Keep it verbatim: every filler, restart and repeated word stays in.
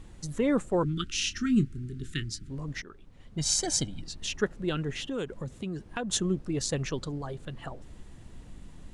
is therefore much strengthened the defense of luxury. Necessities, strictly understood, are things absolutely essential to life and health.